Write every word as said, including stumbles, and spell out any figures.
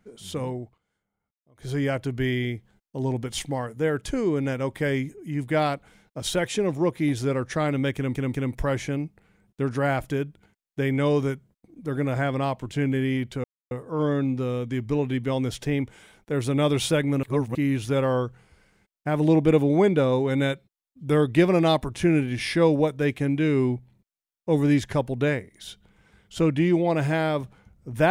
Mm-hmm. So, so you have to be a little bit smart there too, in that, okay, you've got a section of rookies that are trying to make an, an impression. They're drafted. They know that they're going to have an opportunity to earn the, the ability to be on this team. There's another segment of rookies that are have a little bit of a window, and that they're given an opportunity to show what they can do over these couple days. So do you want to have that